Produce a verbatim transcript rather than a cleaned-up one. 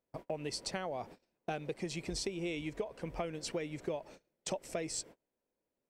on this tower, um, because you can see here you've got components where you've got top face